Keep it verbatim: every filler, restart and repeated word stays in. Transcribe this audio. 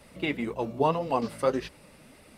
give you a one-on-one photo